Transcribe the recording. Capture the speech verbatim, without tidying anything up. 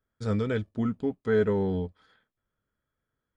pensando en el pulpo, pero